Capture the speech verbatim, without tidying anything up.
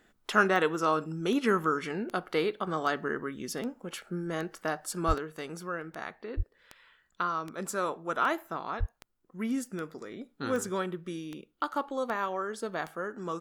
Turned out it was a major version update on the library we're using, which meant that some other things were impacted. Um, and so what I thought, reasonably, mm. was going to be a couple of hours of effort, most